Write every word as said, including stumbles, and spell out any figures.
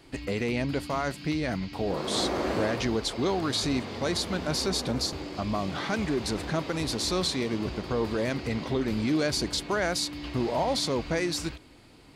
eight A M to five P M course. Graduates will receive placement assistance among hundreds of companies associated with the program, including U S Express, who also pays the